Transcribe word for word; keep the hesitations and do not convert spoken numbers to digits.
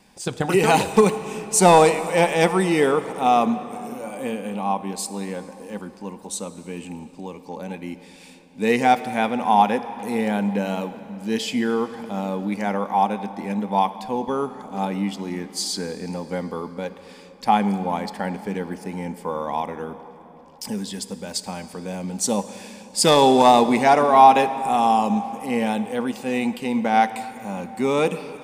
September thirtieth. Yeah. So every year, um, and obviously every political subdivision, political entity, they have to have an audit, and uh, this year uh, we had our audit at the end of October. Uh, usually it's uh, in November, but timing-wise, trying to fit everything in for our auditor, it was just the best time for them. And so, so uh, we had our audit, um, and everything came back uh, good.